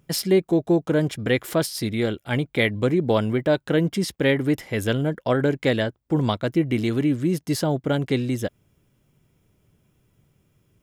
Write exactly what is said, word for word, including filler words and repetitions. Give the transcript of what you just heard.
Nestlé cocoa crunch breakfast cereal आनी Cadbury Bournvita crunchy spread with hazelnut order केल्यात पूण म्हाका ती डिलिव्हरी वीस दिसां उपरांत केल्ली जाय.